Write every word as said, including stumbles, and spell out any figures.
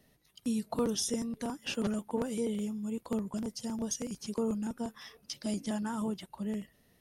Iyi call center ishobora kuba iherereye muri Call Rwanda cyangwa se ikigo runaka kikayijyana aho gikorera